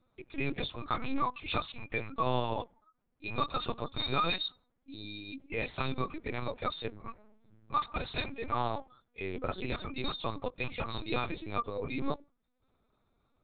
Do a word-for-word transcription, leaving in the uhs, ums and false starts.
Equilibrio es un camino que ya se intentó en otras oportunidades y es algo que tenemos que hacer más presente, ¿no? Eh, Brasil y Argentina son potencias mundiales en el automovilismo